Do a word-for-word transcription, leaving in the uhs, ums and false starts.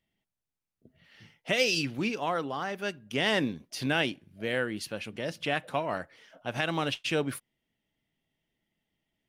Hey, we are live again tonight. Very special guest, Jack Carr. I've had him on a show before.